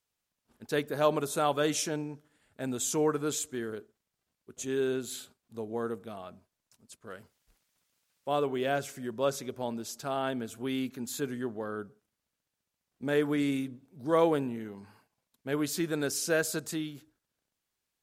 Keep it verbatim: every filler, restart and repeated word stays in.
And take the helmet of salvation and the sword of the Spirit, which is the Word of God. Let's pray. Father, we ask for your blessing upon this time as we consider your word. May we grow in you. May we see the necessity